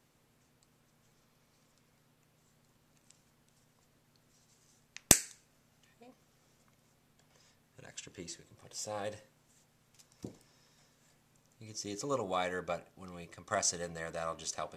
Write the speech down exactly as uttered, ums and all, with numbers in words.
Okay. An extra piece we can put aside. You can see it's a little wider, but when we compress it in there, that'll just help